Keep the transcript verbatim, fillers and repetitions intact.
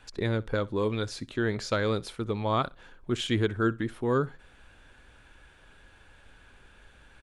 Anna Pavlovna securing silence for the mot, which she had heard before.